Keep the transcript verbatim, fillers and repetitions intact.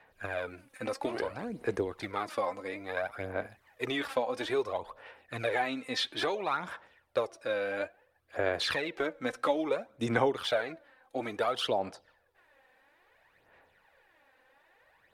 Um, en dat komt dan hè, door klimaatverandering. Uh, uh, in ieder geval, het is heel droog. En de Rijn is zo laag dat uh, uh, schepen met kolen die nodig zijn om in Duitsland